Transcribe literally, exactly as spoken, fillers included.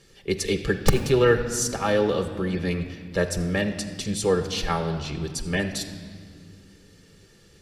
It's a particular style of breathing that's meant to sort of challenge you. It's meant